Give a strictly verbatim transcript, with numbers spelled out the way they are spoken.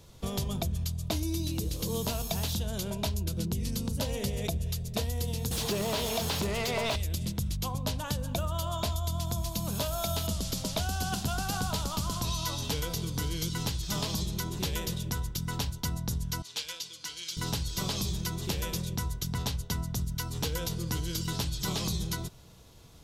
Feel the passion of the music. Dance, dance, dance all night long. Oh, oh, oh. Let the rhythm come get you. Let the rhythm come get you. Let the rhythm come.